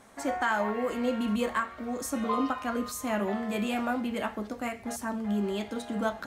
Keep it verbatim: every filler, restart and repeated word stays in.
Kasih tahu ini bibir aku sebelum pakai lip serum. Jadi emang bibir aku tuh kayak kusam gini, terus juga